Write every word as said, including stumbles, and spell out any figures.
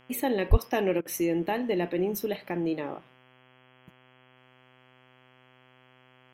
Se localiza en la costa noroccidental de la península escandinava.